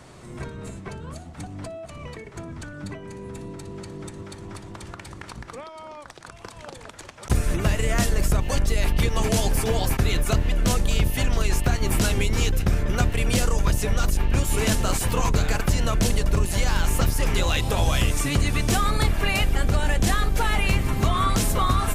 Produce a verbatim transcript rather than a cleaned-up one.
На реальных событиях кино Волк с Уолл-стрит. Затмит многие фильмы и станет знаменит. На премьеру восемнадцать плюс, и это строго. Картина будет, друзья, совсем не лайтовой. Среди бетонных плит над городом парит Волк с Уолл-стрит.